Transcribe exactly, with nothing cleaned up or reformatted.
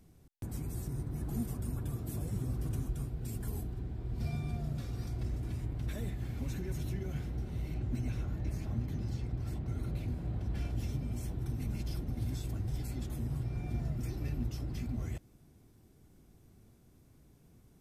Hey, undskyld jeg forstyrrer, men jeg har et flammekreditshjælp fra Burger King. Lige nu får du nemlig to is fra niogfirs kroner. Vælg mellem to chicken